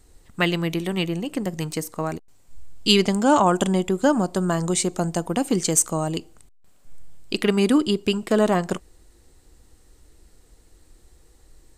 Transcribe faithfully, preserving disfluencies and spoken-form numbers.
మళ్ళీ మిడిల్లో నీడిల్ని కిందకి దించేసుకోవాలి. ఈ విధంగా ఆల్టర్నేటివ్గా మొత్తం మ్యాంగో షేప్ అంతా కూడా ఫిల్ చేసుకోవాలి. ఇక్కడ మీరు ఈ పింక్ కలర్ యాంకర్